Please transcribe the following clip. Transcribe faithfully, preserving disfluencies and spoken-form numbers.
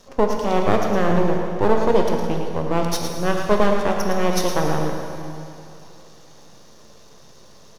پف کردت معلومه. برو خودتو فکر کن بچه. من خودم ختم هرچی قلمه.